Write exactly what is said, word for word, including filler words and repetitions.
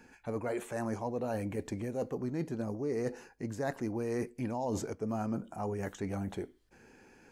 have a great family holiday and get together, but we need to know where, exactly where in Oz at the moment are we actually going to.